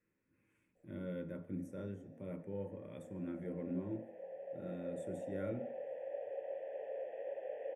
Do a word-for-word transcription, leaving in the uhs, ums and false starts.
euh, d'apprentissage par rapport à son environnement euh, social.